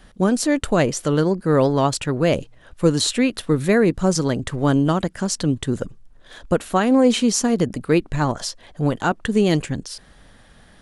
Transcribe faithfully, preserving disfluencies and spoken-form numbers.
Once or twice the little girl lost her way, for the streets were very puzzling to one not accustomed to them. But finally she sighted the great palace and went up to the entrance.